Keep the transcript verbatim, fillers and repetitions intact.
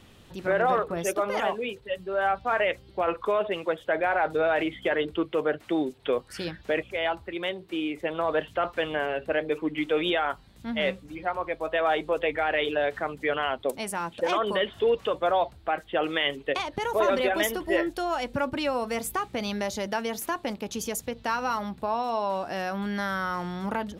Però per secondo però... me lui, se doveva fare qualcosa in questa gara, doveva rischiare il tutto per tutto, sì. perché altrimenti se no Verstappen sarebbe fuggito via. Mm-hmm. E diciamo che poteva ipotecare il campionato, esatto. se ecco. non del tutto, però parzialmente. Eh, però Poi, Fabri, ovviamente... a questo punto è proprio Verstappen invece, da Verstappen che ci si aspettava un po' eh, una, un raggi-